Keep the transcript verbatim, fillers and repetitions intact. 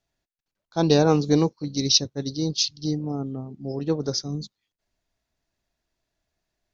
kandi yaranzwe no kugira ishyaka ryinshi ry'Imana mu buryo budasanzwe